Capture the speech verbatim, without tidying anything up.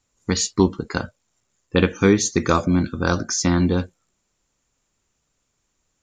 Respublika that opposed the government of Alexander